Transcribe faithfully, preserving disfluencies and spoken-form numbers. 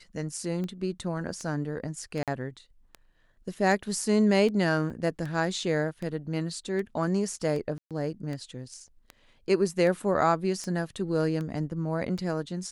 then soon to be torn asunder and scattered. The fact was soon made known that the High Sheriff had administered on the estate of the late mistress. It was therefore obvious enough to William and the more intelligent